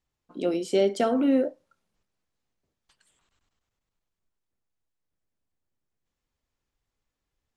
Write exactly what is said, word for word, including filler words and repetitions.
有一些焦虑。